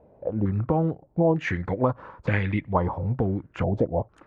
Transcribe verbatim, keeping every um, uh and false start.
聯邦安全局咧就係列為恐怖組織。